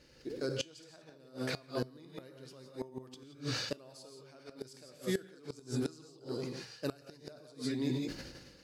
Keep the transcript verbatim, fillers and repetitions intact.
uh, just having a common enemy, right, just like World War Two, and also having this kind of fear because it was an invisible enemy. And I think that was a unique